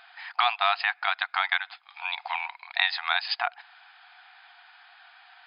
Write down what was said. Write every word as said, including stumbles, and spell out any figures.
kanta-asiakkaat, jotka on käynyt niin kuin ensimmäisestä